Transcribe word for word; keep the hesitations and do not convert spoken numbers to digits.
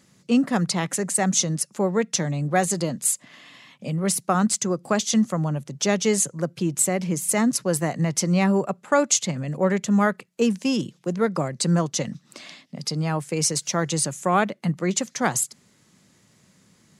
income tax exemptions for returning residents. In response to a question from one of the judges, Lapid said his sense was that Netanyahu approached him in order to mark a V with regard to Milchan. Netanyahu faces charges of fraud and breach of trust